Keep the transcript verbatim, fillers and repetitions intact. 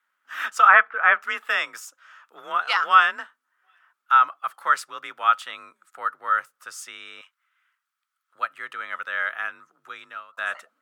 So I have th- I have three things. One, yeah. one um, of course, we'll be watching Fort Worth to see what you're doing over there, and we know that